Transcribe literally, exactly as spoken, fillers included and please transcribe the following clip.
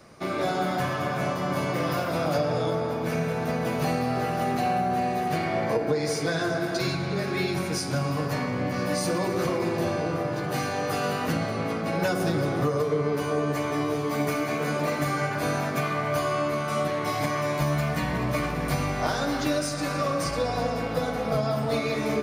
A wasteland deep beneath the snow, so cold, nothing will grow. I'm just a ghost of